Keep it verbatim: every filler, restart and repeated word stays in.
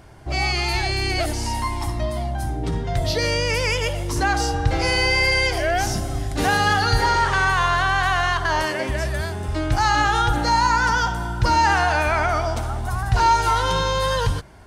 is. Jesus is the light of the world. Oh.